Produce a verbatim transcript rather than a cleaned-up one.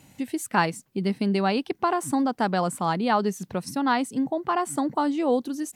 de fiscais e defendeu a equiparação da tabela salarial desses profissionais em comparação com a de outros estados.